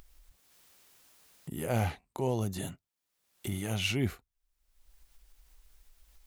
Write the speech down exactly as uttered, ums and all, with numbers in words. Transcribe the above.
Я голоден, и я жив.